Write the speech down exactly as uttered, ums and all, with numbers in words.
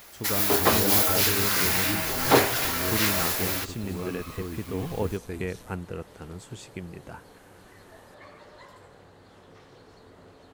주간 공개와 관련된 부분이 불이 나고 시민들의 대피도 어렵게 만들었다는 소식입니다.